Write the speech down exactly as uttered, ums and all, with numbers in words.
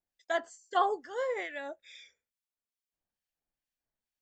That's so good.